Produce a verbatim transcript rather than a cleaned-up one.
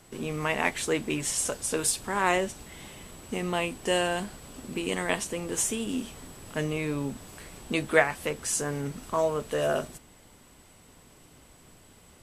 You might actually be so, so surprised. It might uh, be interesting to see a new, new graphics and all of the